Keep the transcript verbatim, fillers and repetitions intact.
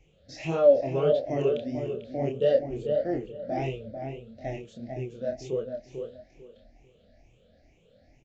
how a large part of the foreign debt was incurred, buying, buying tanks and things of that sort.